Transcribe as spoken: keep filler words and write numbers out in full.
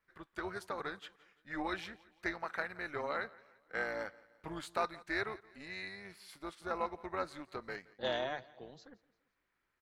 para o teu restaurante e hoje tem uma carne melhor é, para o estado inteiro e, se Deus quiser, logo para o Brasil também. É, com certeza.